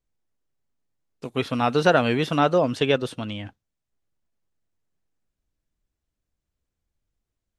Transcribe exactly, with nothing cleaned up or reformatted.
तो कोई सुना दो सर, हमें भी सुना दो, हमसे क्या दुश्मनी है।